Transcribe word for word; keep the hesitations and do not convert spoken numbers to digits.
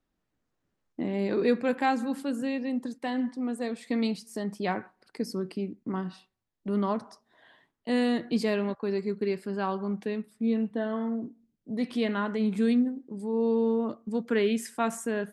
É, eu, eu, por acaso vou fazer entretanto, mas é os caminhos de Santiago, porque eu sou aqui mais do norte, eh, e já era uma coisa que eu queria fazer há algum tempo, e então daqui a nada, em junho, vou, vou para isso, faço a